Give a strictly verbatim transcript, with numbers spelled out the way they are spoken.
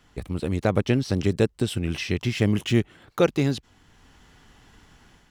یَتھ منٛز امیتابھ بچن، سنجے دت تہٕ سنیل شیٹی شٲمِل چھِ۔ کٔر تِہنٛز